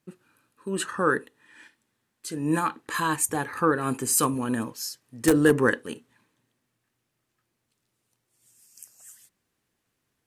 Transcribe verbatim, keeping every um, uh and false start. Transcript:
who's hurt to not pass that hurt on to someone else deliberately.